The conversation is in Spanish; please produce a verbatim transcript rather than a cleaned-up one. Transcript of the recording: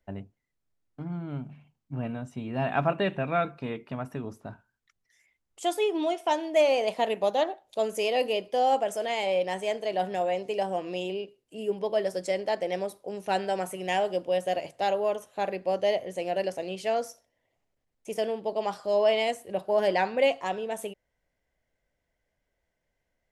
Dale. Mm, bueno, sí, dale. Aparte de terror, ¿qué, qué más te gusta? Yo soy muy fan de, de Harry Potter. Considero que toda persona que nacida entre los noventa y los dos mil y un poco los ochenta tenemos un fandom asignado que puede ser Star Wars, Harry Potter, El Señor de los Anillos. Si son un poco más jóvenes, los Juegos del Hambre. A mí me asignaron